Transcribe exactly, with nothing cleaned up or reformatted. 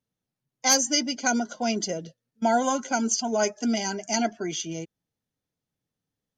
As they become acquainted, Marlowe comes to like the man and appreciate him.